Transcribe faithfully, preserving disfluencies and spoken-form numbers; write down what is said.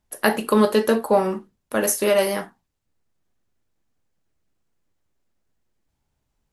¿A ti cómo te tocó para estudiar allá?